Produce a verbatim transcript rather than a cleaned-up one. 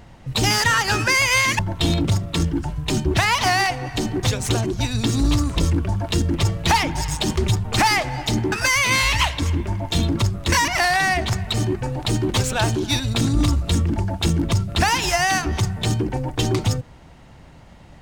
Can I a man? Hey, hey, just like you. Hey, hey, a man. Hey, hey, just like you. Hey, yeah.